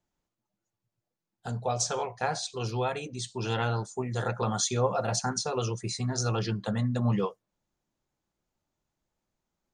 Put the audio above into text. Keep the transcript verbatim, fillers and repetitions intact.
En qualsevol cas, l'usuari disposarà del full de reclamació adreçant-se a les oficines de l'Ajuntament de Molló.